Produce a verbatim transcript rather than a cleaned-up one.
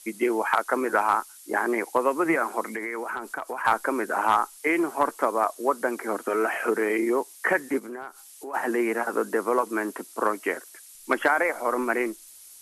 idee waxa kamid aha yani qodobadii aan hordhigay waxaan ka waxa kamid aha in hortaba wadankii horta la xoreeyo kadibna waxa la yiraahdo development project mashaariic horumarin